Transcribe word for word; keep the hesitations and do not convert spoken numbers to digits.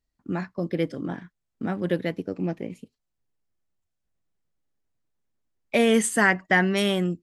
más concreto, más, más burocrático, como te decía. Exactamente.